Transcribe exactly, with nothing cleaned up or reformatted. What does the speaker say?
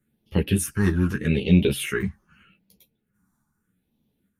participated in the industry.